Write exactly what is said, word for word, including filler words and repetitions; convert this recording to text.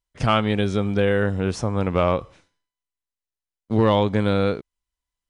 communism there. There's something about we're all gonna